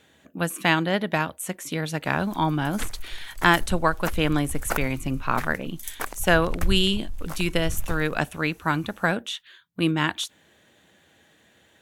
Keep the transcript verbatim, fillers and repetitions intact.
was founded about six years ago, almost, uh, to work with families experiencing poverty. So we do this through a three-pronged approach. We match